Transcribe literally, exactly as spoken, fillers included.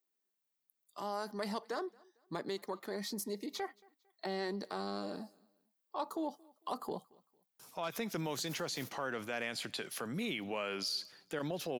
uh, might help them, might make more connections in the future, and uh, all cool, all cool. Oh, I think the most interesting part of that answer to, for me was there are multiple